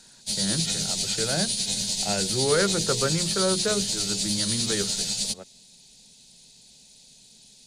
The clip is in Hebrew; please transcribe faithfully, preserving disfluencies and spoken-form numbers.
כן, של אבא שלהם, אז הוא אוהב את הבנים שלה יותר, שזה בנימין ויוסף.